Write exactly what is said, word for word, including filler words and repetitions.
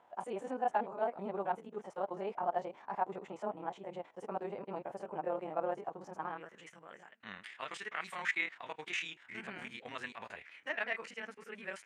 Asi, jestli jsem to správně pochopila, tak oni nebudou v rámci té tur cestovat pouze jejich avataři a chápu, že už nejsou nejmladší, takže to si pamatuju, že i moji profesorku na biologii nebavilo jezdit autobusem s náma na výlety, protože z toho volali zájem. Hmm. Ale prostě ty praví fanoušky Alba potěší, kdy tam uvidí omlazený avatary. To je pravda, jako určitě na to spoustu lidí vyrost,